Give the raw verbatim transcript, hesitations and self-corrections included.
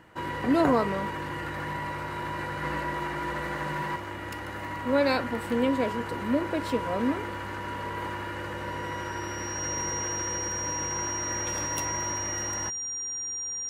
le rhum. Voilà, pour finir, j'ajoute mon petit rhum.